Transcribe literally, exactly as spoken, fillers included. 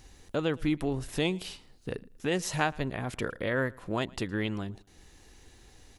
Other people think that this happened after Eric went to Greenland.